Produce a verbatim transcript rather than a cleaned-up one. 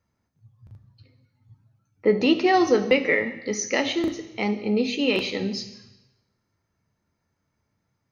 The details of Vicar discussions and initiations